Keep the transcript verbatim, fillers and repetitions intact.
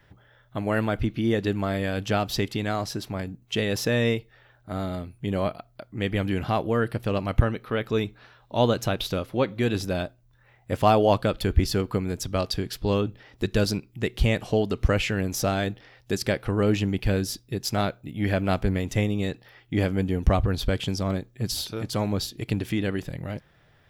I'm wearing my P P E. I did my uh, job safety analysis, my J S A. Um, you know, maybe I'm doing hot work. I filled out my permit correctly, all that type of stuff. What good is that if I walk up to a piece of equipment that's about to explode, that doesn't, that can't hold the pressure inside, that's got corrosion because it's not, you have not been maintaining it, you haven't been doing proper inspections on it. It's, it's almost, it can defeat everything, right?